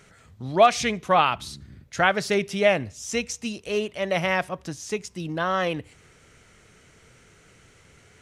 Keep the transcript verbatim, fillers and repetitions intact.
Rushing props. Travis Etienne, sixty-eight and a half up to sixty-nine.